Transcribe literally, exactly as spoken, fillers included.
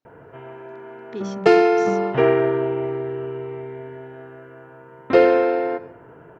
Песенка.